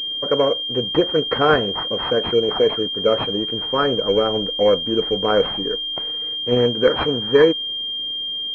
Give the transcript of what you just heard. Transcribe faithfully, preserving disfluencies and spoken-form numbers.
talk about the different kinds of sexual and asexual reproduction that you can find around our beautiful biosphere. And there are some very